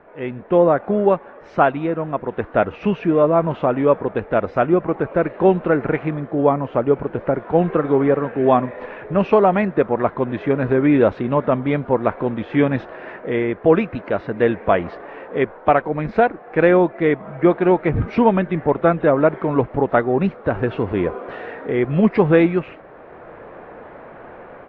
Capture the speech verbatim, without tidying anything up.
en toda Cuba salieron a protestar, su ciudadano salió a protestar, salió a protestar contra el régimen cubano, salió a protestar contra el gobierno cubano, no solamente por las condiciones de vida, sino también por las condiciones eh, políticas del país. Eh, para comenzar, creo que yo creo que es sumamente importante hablar con los protagonistas de esos días. Eh, muchos de ellos